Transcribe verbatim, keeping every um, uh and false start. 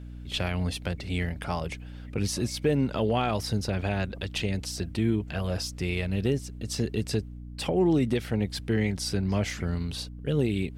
which I only spent a year in college. But it's it's been a while since I've had a chance to do L S D, and it is it's a, it's a totally different experience than mushrooms. Really,